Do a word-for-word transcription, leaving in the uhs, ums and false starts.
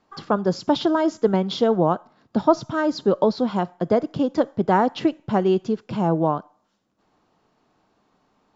From the specialised dementia ward, the hospice will also have a dedicated paediatric palliative care ward.